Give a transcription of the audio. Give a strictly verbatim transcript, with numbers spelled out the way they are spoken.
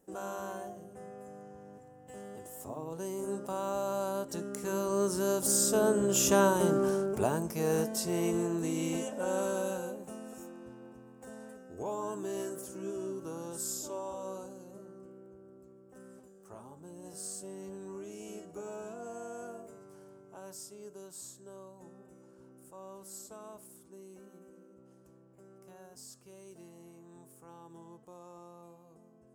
And falling particles of sunshine blanketing the earth, warming through the soil, promising rebirth. I see the snow fall softly, cascading from above.